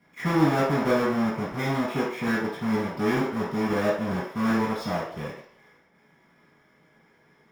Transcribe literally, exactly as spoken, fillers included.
Truly nothing better than the companionship shared between a dude, a dudette, and a furry little sidekick.